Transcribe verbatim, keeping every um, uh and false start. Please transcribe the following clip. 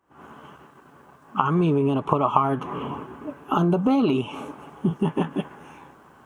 I'm even going to put a heart on the belly.